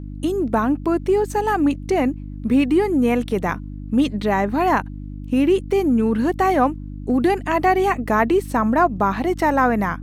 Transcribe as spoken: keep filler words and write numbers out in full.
ᱤᱧ ᱵᱟᱝ ᱯᱟᱹᱛᱭᱟᱹᱣ ᱥᱟᱞᱟᱜ ᱢᱤᱫᱴᱟᱝ ᱵᱷᱤᱰᱤᱭᱳᱧ ᱧᱮᱞ ᱠᱮᱫᱟ ᱢᱤᱫ ᱰᱨᱟᱭᱵᱷᱟᱨᱟᱜ ᱦᱤᱲᱤᱡ ᱛᱮ ᱧᱩᱨᱦᱟᱹ ᱛᱟᱭᱚᱢ ᱩᱰᱟᱹᱱ ᱟᱰᱟ ᱨᱮᱭᱟᱜ ᱜᱟᱹᱰᱤ ᱥᱟᱢᱲᱟᱣ ᱵᱟᱦᱨᱮ ᱪᱟᱞᱟᱣ ᱮᱱᱟ ᱾